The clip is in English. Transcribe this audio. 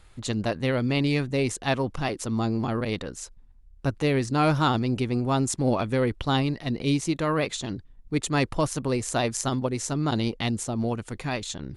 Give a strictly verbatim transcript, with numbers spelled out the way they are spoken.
that there are many of these addle pates among my readers, but there is no harm in giving once more a very plain and easy direction which may possibly save somebody some money and some mortification.